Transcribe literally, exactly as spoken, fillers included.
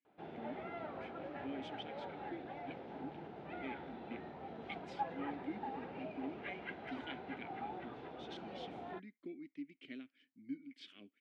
nul som sagt skal gå i rute med at når løbet er gået af direkte i gang, så skal man selvfølgelig gå i det, vi kalder middeltrav.